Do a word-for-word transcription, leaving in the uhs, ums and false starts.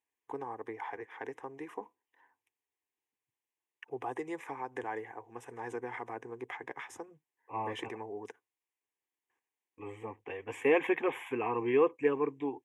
تكون عربية حال- حالتها نضيفة، وبعدين ينفع أعدل عليها، أو مثلا عايز أبيعها بعد ما أجيب حاجة أحسن. اه ماشي، دي طبعا. موجودة. بالظبط أيوة. بس هي الفكرة في العربيات ليها برضو